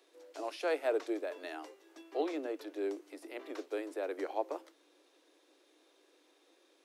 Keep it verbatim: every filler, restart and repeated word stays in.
And I'll show you how to do that now. All you need to do is empty the beans out of your hopper.